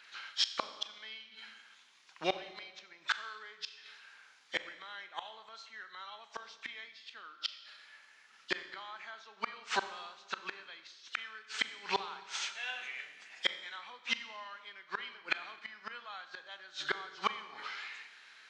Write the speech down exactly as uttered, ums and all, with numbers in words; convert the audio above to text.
spoke to me, wanting me to encourage and remind all of us here at Mount Olive First P H Church that God has a will for us to live a spirit-filled life. And I hope you are in agreement with it. I hope you realize that that is God's will.